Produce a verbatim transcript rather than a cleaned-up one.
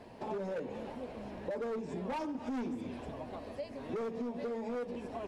But there is one thing that you can have